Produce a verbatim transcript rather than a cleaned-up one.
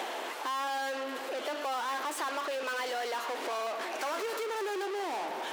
Um, ito po, ah, kasama ko yung mga lola ko po. Tawagin natin mga lola mo.